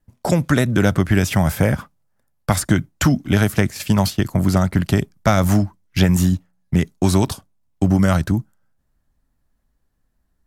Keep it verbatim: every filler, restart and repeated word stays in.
complète de la population à faire, parce que tous les réflexes financiers qu'on vous a inculqués, pas à vous, Gen Z, mais aux autres, aux boomers et tout,